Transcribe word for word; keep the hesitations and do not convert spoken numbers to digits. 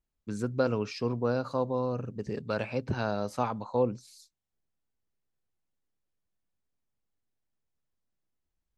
بالذات بقى لو الشوربة يا خبر بتبقى ريحتها صعبة خالص.